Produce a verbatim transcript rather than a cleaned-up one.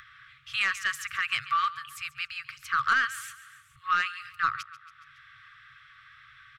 He asked us to kind of get involved and see if maybe you could tell us why you have not received